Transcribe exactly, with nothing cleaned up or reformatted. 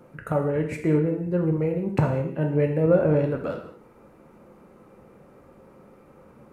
coverage during the remaining time and whenever available.